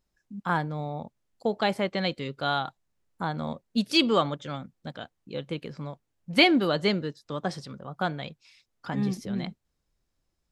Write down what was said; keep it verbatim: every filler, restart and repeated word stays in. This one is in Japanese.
あの公開されてないというか、あの一部はもちろんなんか言われてるけど、その全部は全部ちょっと私たちまで分かんない感じですよね。